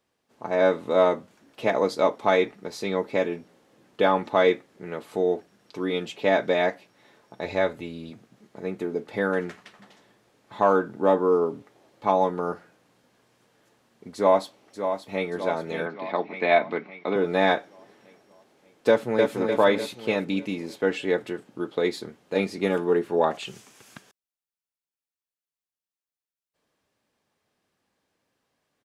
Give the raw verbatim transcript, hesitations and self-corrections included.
I have a catless up pipe, a single catted down pipe, and a full three inch cat back. I have the, I think they're the Perrin hard rubber polymer exhaust exhaust hangers exhaust on there to help with that. But other than that, definitely, definitely for the price, definitely. You can't beat these, especially after you replace them. Thanks again, everybody, for watching.